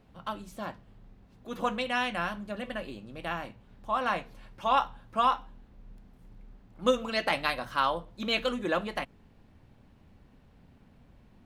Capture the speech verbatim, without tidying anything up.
เอาอีสัตว์กูทนไม่ได้นะมึงจะเล่นเป็นนางเอกอย่างนี้ไม่ได้เพราะอะไรเพราะเพราะมึงมึงเลยแต่งงานกับเขาอีเมย์ก็รู้อยู่แล้วมึงจะแต่ง